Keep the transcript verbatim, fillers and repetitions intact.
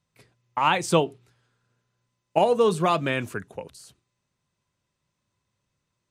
I so all those Rob Manfred quotes.